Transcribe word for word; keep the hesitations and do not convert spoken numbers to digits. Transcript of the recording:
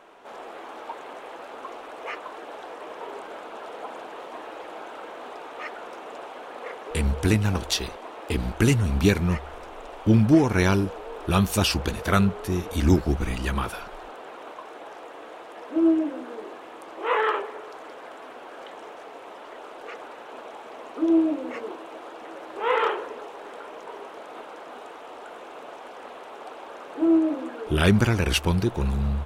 En plena noche, en pleno invierno, un búho real lanza su penetrante y lúgubre llamada. La hembra le responde con un